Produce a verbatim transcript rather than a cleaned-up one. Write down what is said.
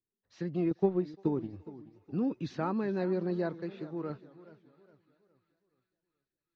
средневековой истории. Ну и самая, наверное, яркая фигура